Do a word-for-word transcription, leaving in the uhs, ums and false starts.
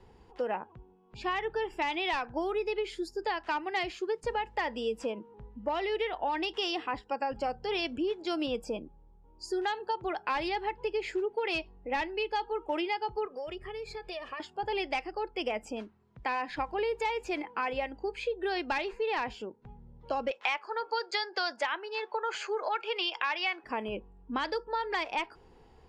তোরা শাহরুখের ফ্যানেরা গৌরী দেবীর সুস্থতা কামনায় শুভেচ্ছা বার্তা দিয়েছেন। বলিউডের অনেকেই হাসপাতাল চত্বরে ভিড় জমিয়েছেন। সোনাম কাপুর, আলিয়া ভাট থেকে শুরু করে রণবীর কাপুর, করিনা কাপুর গৌরী খানের সাথে হাসপাতালে দেখা করতে গেছেন। তারা সকলেই চাইছেন আরিয়ান খুব শীঘ্রই বাড়ি ফিরে আসুক। তবে এখনো পর্যন্ত জামিনের কোনো সুর ওঠেনি আরিয়ান খানের। মাদক মামলায় এক